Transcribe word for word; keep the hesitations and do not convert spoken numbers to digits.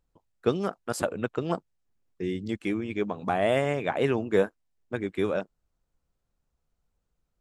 cứng á, nó sợ nó cứng lắm, thì như kiểu như kiểu bằng bé gãy luôn kìa, nó kiểu kiểu vậy.